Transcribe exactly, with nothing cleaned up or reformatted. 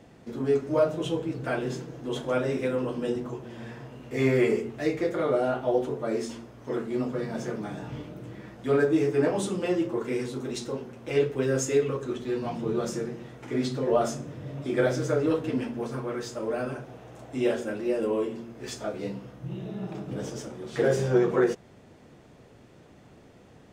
Tuve cuatro hospitales, los cuales dijeron los médicos, eh, hay que trasladar a otro país porque aquí no pueden hacer nada. Yo les dije, tenemos un médico que es Jesucristo, Él puede hacer lo que ustedes no han podido hacer, Cristo lo hace. Y gracias a Dios que mi esposa fue restaurada y hasta el día de hoy está bien. Gracias a Dios. Gracias a Dios por eso.